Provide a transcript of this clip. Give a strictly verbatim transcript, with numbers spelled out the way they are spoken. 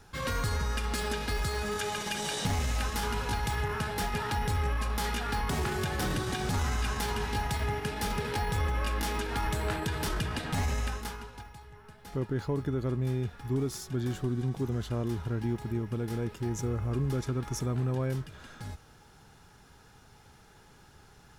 په پیښور کې د غرمې دولس بجې شوریدونکو د مشال رادیو په دیو بل غړای کې زه هارون بچا درته سلامونه وایم.